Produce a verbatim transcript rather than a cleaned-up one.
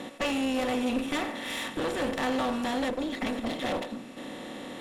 ปีอะไรอย่างเงี้ยรู้สึกอารมณ์นั้นเลยผู้ชายของเรา